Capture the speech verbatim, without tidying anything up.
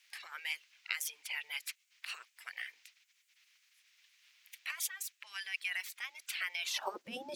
کامل از اینترنت پاک کنند. پس از بالا گرفتن تنش‌ها بین